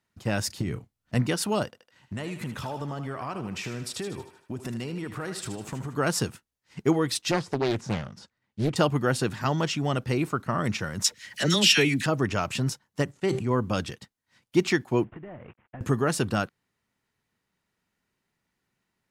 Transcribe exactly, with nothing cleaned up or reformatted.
Cast Q. And guess what? Now you can call them on your auto insurance too with the Name Your Price tool from Progressive. It works just the way it sounds. You tell Progressive how much you want to pay for car insurance, and they'll show you coverage options that fit your budget. Get your quote today at Progressive dot com.